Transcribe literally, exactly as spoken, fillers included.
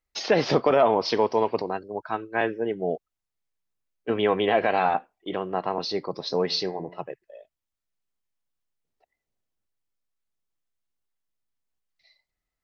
実際そこではもう仕事のこと何も考えずにもう海を見ながらいろんな楽しいことして美味しいもの食べて。